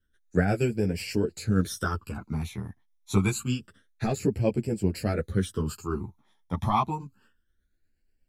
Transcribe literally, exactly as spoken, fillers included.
rather than a short-term stopgap measure. So this week, House Republicans will try to push those through. The problem?